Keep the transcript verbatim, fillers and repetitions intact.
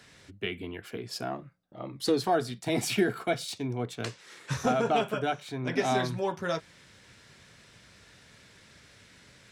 big in your face sound. Um, so as far as you, to answer your question, which I, uh, about production, I guess um, there's more production.